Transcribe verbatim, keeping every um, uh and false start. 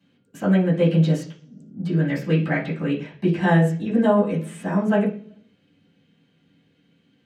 something that they can just do in their sleep practically, because even though it sounds like a